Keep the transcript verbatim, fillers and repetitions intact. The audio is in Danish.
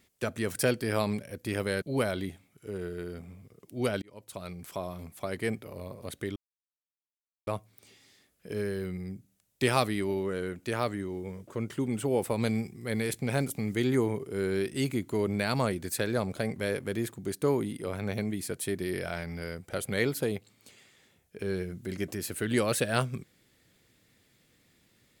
Der bliver fortalt det her om, at det har været uærlig, øh, uærlig optræden fra, fra agent og, og spiller. Øh, det har vi jo, det har vi jo kun klubbens ord for, men, men Esben Hansen vil jo øh, ikke gå nærmere i detaljer omkring, hvad, hvad det skulle bestå i, og han henviser til, at det er en øh, personalsag, øh, hvilket det selvfølgelig også er.